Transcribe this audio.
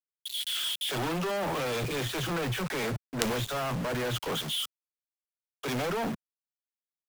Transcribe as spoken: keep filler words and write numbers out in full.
Segundo, eh, este es un hecho que demuestra varias cosas. Primero,